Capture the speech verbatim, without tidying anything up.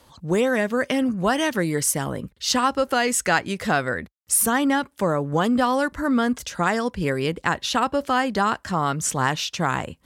Wherever and whatever you're selling, Shopify's got you covered. Sign up for a one dollar per month trial period at shopify.com slash try.